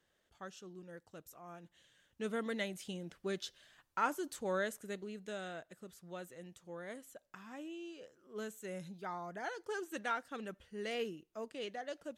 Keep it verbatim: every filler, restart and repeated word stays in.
partial lunar eclipse on November nineteenth, which as a Taurus, because I believe the eclipse was in Taurus, I, listen, y'all, that eclipse did not come to play. Okay, that eclipse